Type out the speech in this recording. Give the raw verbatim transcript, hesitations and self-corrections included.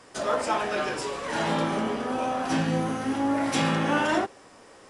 Start sounding like this.